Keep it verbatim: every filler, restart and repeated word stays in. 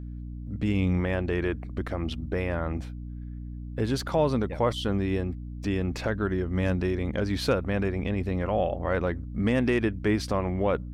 being mandated becomes banned, it just calls into yeah. question the in, the integrity of mandating, as you said, mandating anything at all, right? Like mandated based on what